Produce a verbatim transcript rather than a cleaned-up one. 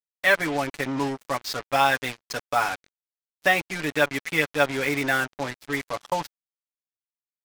everyone can move from surviving to thriving. Thank you to W P F W eighty-nine point three for hosting